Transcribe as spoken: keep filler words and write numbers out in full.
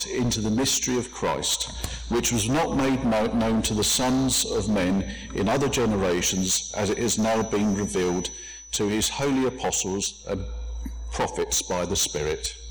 into the mystery of Christ, which was not made known to the sons of men in other generations, as it is now being revealed to his holy apostles and prophets by the Spirit.